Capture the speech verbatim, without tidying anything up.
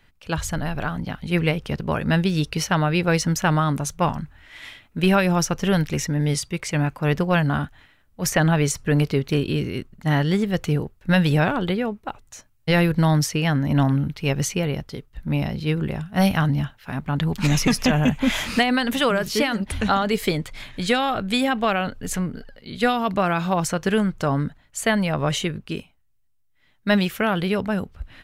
klassen över Anja. Julia gick i Göteborg. Men vi gick ju samma, vi var ju som samma andas barn. Vi har ju hasat runt liksom i mysbyxor i de här korridorerna. Och sen har vi sprungit ut i, i det här livet ihop. Men vi har aldrig jobbat. Jag har gjort någon scen i någon tv-serie typ med Julia. Nej, Anja. Fan, jag blandade ihop mina systrar här. Nej, men förstår du? Känt, ja, det är fint. Jag, vi har bara, liksom, jag har bara hasat runt dem sen jag var tjugo. Men vi får aldrig jobba ihop.